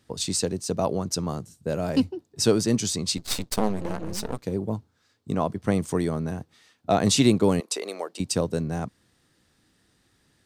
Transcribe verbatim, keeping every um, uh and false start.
Well, she said it's about once a month that I, so it was interesting. She she told me that, and I said, okay, well, you know, I'll be praying for you on that. Uh, and she didn't go into any more detail than that.